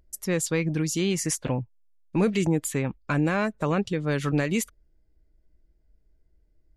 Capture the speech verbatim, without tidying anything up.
своих друзей и сестру. Мы близнецы. Она талантливая журналистка.